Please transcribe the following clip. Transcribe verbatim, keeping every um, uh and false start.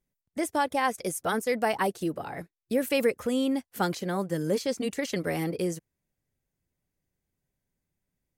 This podcast is sponsored by I Q Bar. Your favorite clean, functional, delicious nutrition brand is